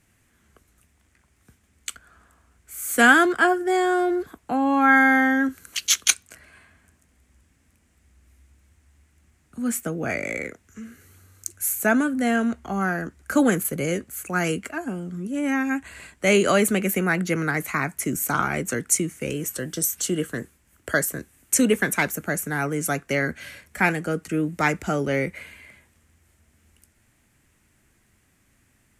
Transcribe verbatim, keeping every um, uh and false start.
Some of them are, what's the word? Some of them are coincidence. Like, oh, yeah. They always make it seem like Geminis have two sides or two-faced or just two different person, two different types of personalities. Like they're kind of go through bipolar